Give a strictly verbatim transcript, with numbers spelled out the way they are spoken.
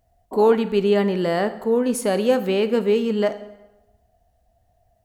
கோழி பிரியாணியில் கோழி சரியாக வேகவே இல்லை.